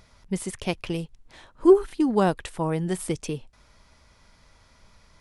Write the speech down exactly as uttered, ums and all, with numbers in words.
Missus Keckley, who have you worked for in the city?